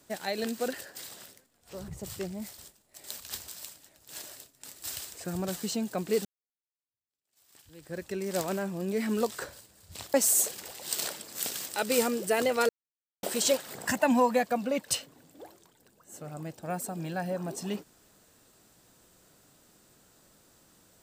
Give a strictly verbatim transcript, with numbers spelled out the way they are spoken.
Island पर तो देख सकते हैं। तो हमारा फिशिंग कंप्लीट, अभी घर के लिए रवाना होंगे हम लोग। बस अभी हम जाने वाले, फिशिंग ख़त्म हो गया कंप्लीट। सो हमें थोड़ा सा मिला है मछली।